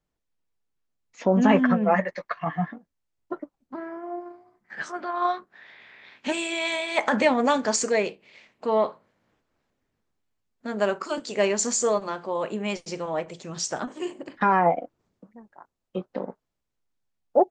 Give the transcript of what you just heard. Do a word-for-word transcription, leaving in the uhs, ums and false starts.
存う在感があん。るとか。ああ、なるほど。へえ、あ、でもなんかすごい、こう、なんだろう、空気が良さそうな、こう、イメージが湧いてきました。はい。なんか、えっと、